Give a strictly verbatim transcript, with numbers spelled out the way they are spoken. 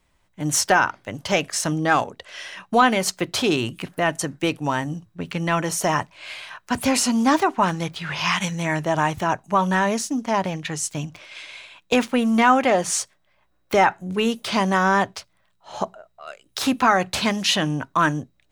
and stop and take some note. One is fatigue. That's a big one. We can notice that. But there's another one that you had in there that I thought, well, now isn't that interesting? If we notice that we cannot ho- keep our attention on